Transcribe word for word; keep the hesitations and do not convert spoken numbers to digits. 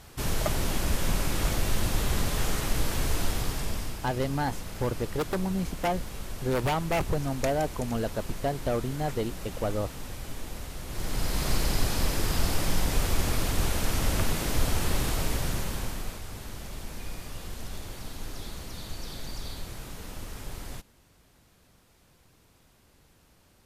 Además, por decreto municipal, Riobamba fue nombrada como la capital taurina del Ecuador.